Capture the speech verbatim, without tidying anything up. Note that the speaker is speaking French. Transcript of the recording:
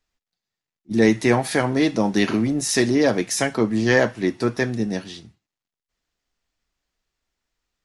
Il a été enfermé dans des ruines scellées avec cinq objets appelés totems d'énergie.